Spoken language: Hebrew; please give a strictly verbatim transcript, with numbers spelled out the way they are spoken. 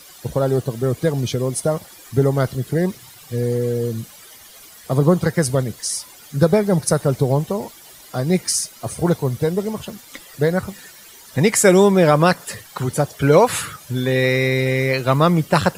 יכולה להיות הרבה יותר משל אולסטאר, בלא מעט מקרים, אבל בואו נתרכז בניקס. נדבר גם קצת על טורונטו, הניקס הפכו לקונטנדרים עכשיו, בעיניך? הניקס עלו מרמת קבוצת פלייאוף, לרמה מתחת